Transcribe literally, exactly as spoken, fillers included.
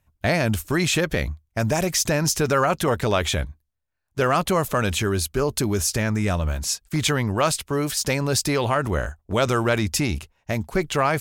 and free shipping, and that extends to their outdoor collection. Their outdoor furniture is built to withstand the elements, featuring rust-proof stainless steel hardware, weather-ready teak, and quick-dry